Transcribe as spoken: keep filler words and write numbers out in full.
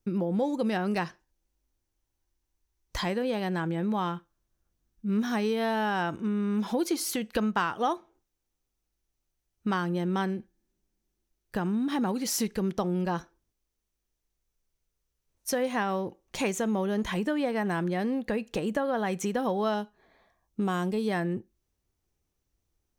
毛毛咁樣噶。睇到嘢嘅男人話：唔係啊，嗯，好似雪咁白咯。盲人問：咁係咪好似雪咁凍噶？最後，其實無論睇到嘢嘅男人舉幾多個例子都好啊，盲嘅人